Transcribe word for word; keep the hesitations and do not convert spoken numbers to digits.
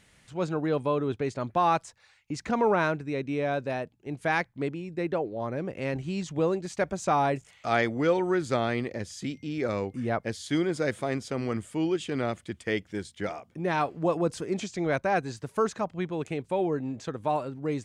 This wasn't a real vote. It was based on bots. He's come around to the idea that, in fact, maybe they don't want him, and he's willing to step aside. I will resign as C E O yep. as soon as I find someone foolish enough to take this job. Now, what, what's interesting about that is the first couple people who came forward and sort of vol- raised